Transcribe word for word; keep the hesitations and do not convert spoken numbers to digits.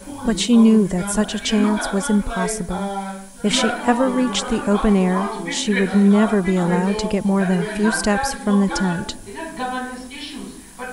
but she knew that such a chance was impossible. If she ever reached the open air, she would never be allowed to get more than a few steps from the tent.